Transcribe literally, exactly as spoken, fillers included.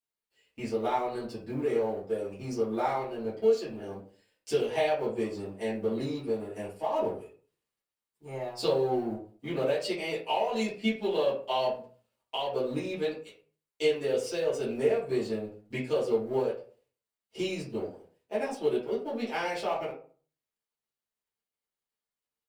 He's allowing them to do their own thing. He's allowing them and pushing them to have a vision and believe in it and follow it. Yeah. So, you know, that chick ain't, all these people are, are, are believing in themselves and their vision because of what he's doing. And that's what it, it's going to be iron sharpening